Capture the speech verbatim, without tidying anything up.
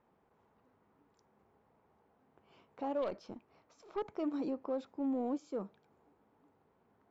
короче сфоткай мою кошку мусю